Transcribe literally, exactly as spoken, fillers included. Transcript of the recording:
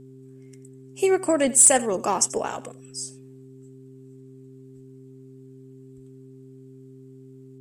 He recorded several gospel albums.